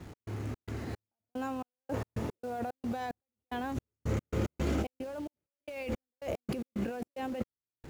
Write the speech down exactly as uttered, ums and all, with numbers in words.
നമ്മൾ ഇവിടെ ബാക്ക് ആണ്. എനിക്കിവിടെ മുപ്പത്തി ആയിട്ടുണ്ട്. എനിക്ക് വിഡ്രോ ചെയ്യാൻ പറ്റും.